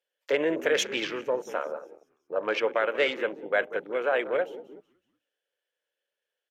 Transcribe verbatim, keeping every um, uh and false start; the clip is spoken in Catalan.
Tenen tres pisos d'alçada, la major part d'ells amb coberta a dues aigües,